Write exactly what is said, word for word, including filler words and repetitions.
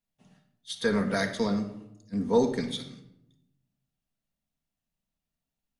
Stenodactylin and Volkenson.